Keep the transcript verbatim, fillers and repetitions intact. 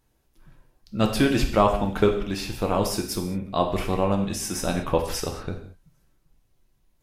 Natürlich braucht man körperliche Voraussetzungen, aber vor allem ist es eine Kopfsache.